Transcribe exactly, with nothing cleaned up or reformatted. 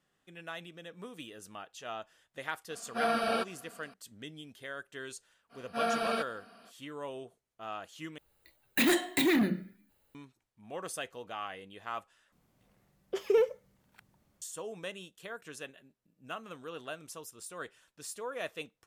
in a ninety minute movie as much. Uh, they have to surround all these different minion characters with a bunch of other hero, uh, human motorcycle guy, and you have so many characters, and none of them really lend themselves to the story. The story, I think,